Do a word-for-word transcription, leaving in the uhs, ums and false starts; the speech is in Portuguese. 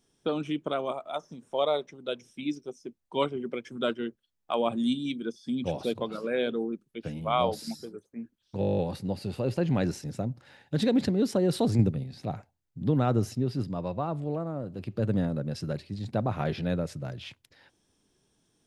Então, de ir para assim, fora a atividade física, você gosta de ir para atividade ao ar livre, assim, tipo, Gosto, sair com a gosto. galera, ou ir pro Tem, festival, alguma nossa. coisa assim? Gosto, nossa, eu saio demais assim, sabe? Antigamente também eu saía sozinho também, sei lá. Do nada assim eu cismava, vá, vou lá na- daqui perto da minha, da minha cidade, que a gente tem a barragem, né, da cidade.